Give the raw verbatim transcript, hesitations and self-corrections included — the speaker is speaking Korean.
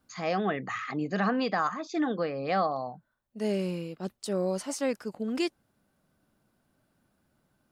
사용을 많이들 합니다. 하시는 거예요. 네. 맞죠. 사실 그 공기